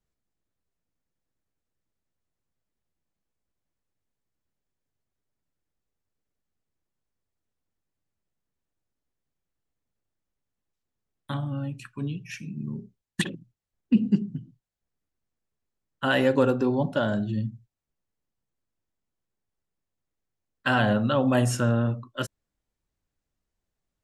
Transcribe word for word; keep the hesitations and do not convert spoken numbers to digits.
Ai, que bonitinho. Ai, agora deu vontade. Ah, não, mas ah,